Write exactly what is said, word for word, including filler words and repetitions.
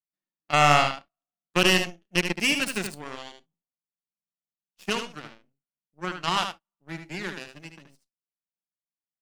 Uh, but in Nicodemus' world, children were not revered as anything